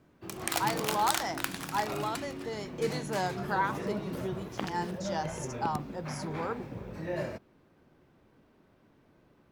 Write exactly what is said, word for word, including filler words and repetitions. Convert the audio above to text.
I love it. I love it that it is a craft that you really can just um, absorb